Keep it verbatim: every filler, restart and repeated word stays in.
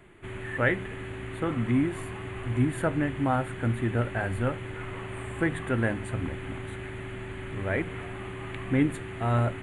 right? So these these subnet masks consider as a fixed length subnet mask, right? Means uh,